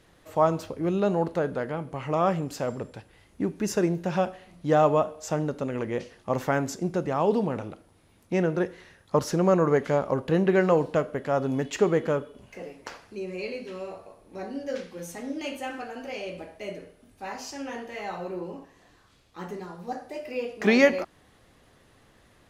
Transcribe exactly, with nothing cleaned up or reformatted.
ಫಾನ್ಸ್ ಇವೆಲ್ಲ ನೋಡ್ತಾ ಇದ್ದಾಗ ಬಹಳ ಹಿಂಸೆ ಆಗ್ಬಿಡುತ್ತೆ. ಈ ಉಪ್ಪಿ ಸರ್ ಇಂತಹ ಯಾವ ಸಣ್ಣತನಗಳಿಗೆ ಅವ್ರ ಫ್ಯಾನ್ಸ್ ಇಂಥದ್ದು ಯಾವುದೂ ಮಾಡಲ್ಲ. ಏನಂದರೆ ಅವ್ರ ಸಿನಿಮಾ ನೋಡಬೇಕಾ, ಅವ್ರ ಟ್ರೆಂಡ್ಗಳನ್ನ ಹುಟ್ಟಾಕ್ಬೇಕಾ, ಅದನ್ನು ಮೆಚ್ಕೋಬೇಕಾ. ಕರೆಕ್ಟ್, ನೀವು ಹೇಳಿದ್ದು ಒಂದು ಸಣ್ಣ ಎಕ್ಸಾಂಪಲ್ ಅಂದರೆ ಬಟ್ಟೆದು ಫ್ಯಾಷನ್ ಅಂತ ಅವರು ಅದನ್ನು ಅವತ್ತೇ ಕ್ರಿಯೇಟ್ ಕ್ರಿಯೇಟ್